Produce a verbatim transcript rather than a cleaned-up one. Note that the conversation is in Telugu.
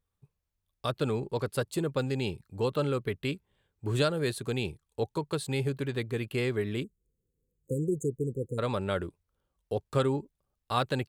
అతను ఒక చచ్చిన పందిని గోతంలో పెట్టి భుజాన వేసుకుని ఒక్కొక్క స్నేహితుడి దగ్గరికే వెళ్ళి పంది చెప్పిన ప్రకారం అన్నాడు. ఒక్కరూ ఆతని